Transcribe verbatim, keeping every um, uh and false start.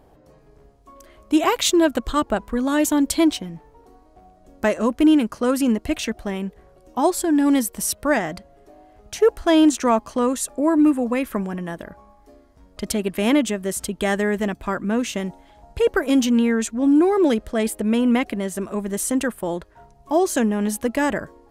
The action of the pop-up relies on tension. By opening and closing the picture plane, also known as the spread, two planes draw close or move away from one another. To take advantage of this together then apart motion, paper engineers will normally place the main mechanism over the centerfold, also known as the gutter.